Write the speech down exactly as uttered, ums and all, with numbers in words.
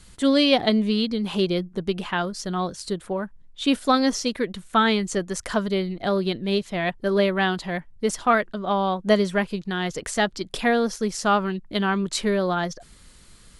Julia envied and hated the big house and all it stood for. She flung a secret defiance at this coveted and elegant Mayfair that lay around her, this heart of all that is recognized, accepted, carelessly sovereign in our materialized.